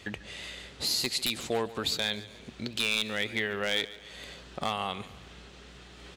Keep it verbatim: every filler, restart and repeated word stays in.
sixty-four percent gain right here, right? Um,